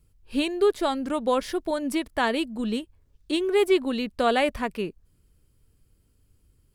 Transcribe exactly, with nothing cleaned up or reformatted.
হিন্দু চন্দ্র বর্ষপঞ্জির তারিখগুলি ইংরেজিগুলির তলায় থাকে।